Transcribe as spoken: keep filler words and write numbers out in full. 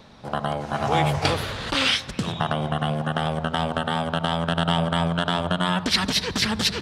Ой, просто...